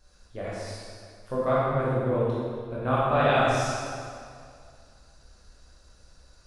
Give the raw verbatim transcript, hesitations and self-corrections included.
Yes, forgotten by the world, but not by us.